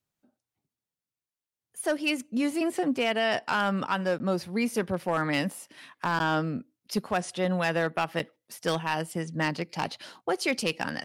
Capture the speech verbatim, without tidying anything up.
So he's using some data um, on the most recent performance um, to question whether Buffett still has his magic touch. What's your take on this?